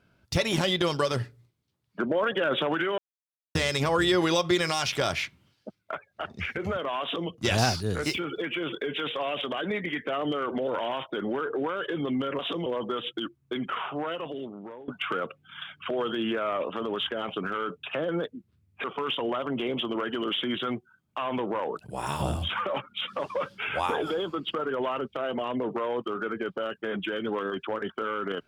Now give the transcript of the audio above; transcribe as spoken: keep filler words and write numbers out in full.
Teddy, how you doing, brother? Good morning, guys. How we doing? Danny, how are you? We love being in Oshkosh. Isn't that awesome? Yes. Yeah, it is. It's just, it's just, it's just awesome. I need to get down there more often. We're, we're in the middle of this incredible road trip for the, uh, for the Wisconsin Herd. ten, the first eleven games in the regular season on the road. Wow. So, so wow. They, they've been spending a lot of time on the road. They're going to get back in January twenty-third. And